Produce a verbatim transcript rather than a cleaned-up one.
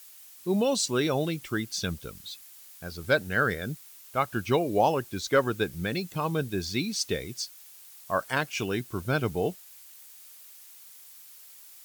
who mostly only treat symptoms. As a veterinarian, Doctor Joel Wallach discovered that many common disease states are actually preventable